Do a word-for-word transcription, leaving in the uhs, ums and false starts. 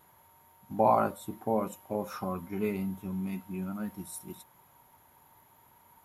Barrett supports offshore drilling to meet the United States